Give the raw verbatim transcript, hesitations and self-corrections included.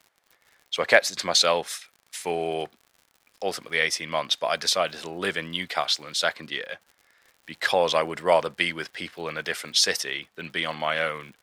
So I kept it to myself for ultimately eighteen months, but I decided to live in Newcastle in second year because I would rather be with people in a different city than be on my own